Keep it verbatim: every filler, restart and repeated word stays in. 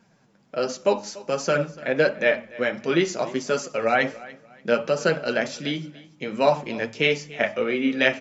A spokesperson added that when police officers arrived, the person allegedly involved in the case had already left